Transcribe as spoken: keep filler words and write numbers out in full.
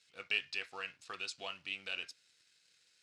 a bit different for this one, being that it's